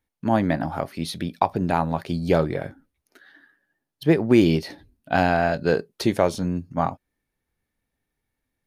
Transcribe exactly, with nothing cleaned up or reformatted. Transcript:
my mental health used to be up and down like a yo-yo. It's a bit weird uh, that two thousand, well,